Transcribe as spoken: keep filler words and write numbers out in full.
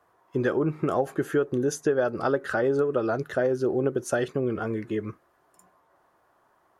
In der unten aufgeführten Liste werden alle Kreise oder Landkreise ohne Bezeichnungen angegeben.